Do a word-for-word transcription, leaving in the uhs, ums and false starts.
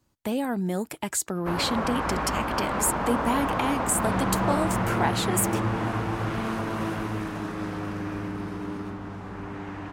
They are milk expiration date detectives. They bag eggs like the twelve precious people.